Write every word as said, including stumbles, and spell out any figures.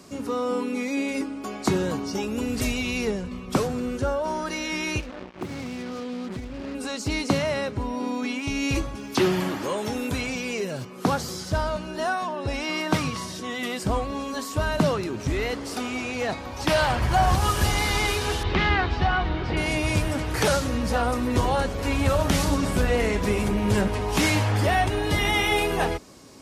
风雨这荆棘中周地，譬如君子气节不移，九龙壁画上流离，历史从此衰落又崛起，这楼林越上进，铿锵落地犹如碎冰。